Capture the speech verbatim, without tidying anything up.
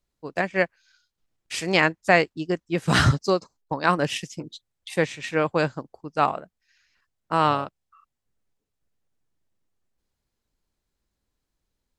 但是十年在一个地方做同样的事情，确实是会很枯燥的啊。